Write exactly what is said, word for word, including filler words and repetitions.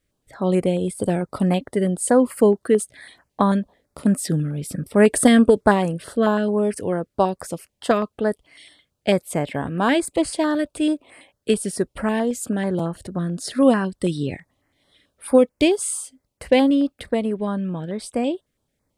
holidays that are connected and so focused on consumerism. For example, buying flowers or a box of chocolate, et cetera. My specialty is to surprise my loved ones throughout the year. For this twenty twenty-one Mother's Day,